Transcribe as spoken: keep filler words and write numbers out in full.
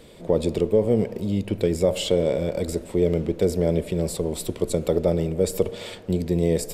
w układzie drogowym i tutaj zawsze egzekwujemy, by te zmiany finansowo w stu procentach dany inwestor nigdy nie jest